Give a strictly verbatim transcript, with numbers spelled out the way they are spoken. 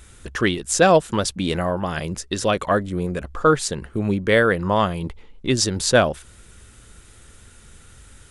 The tree itself must be in our minds is like arguing that a person whom we bear in mind is himself.